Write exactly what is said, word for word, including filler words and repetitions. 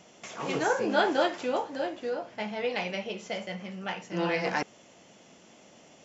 You don't don't don't you don't you like having like the headsets and hand mics and whatever